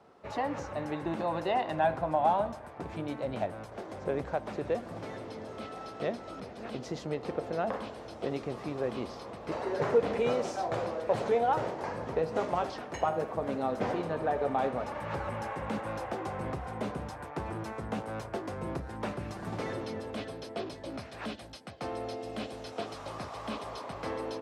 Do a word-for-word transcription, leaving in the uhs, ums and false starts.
And we'll do it over there, and I'll come around if you need any help. So we cut to there. Yeah? Incision with the tip of the knife. Then you can feel like this. A good piece of finger. There's not much butter coming out. See, not like a my one.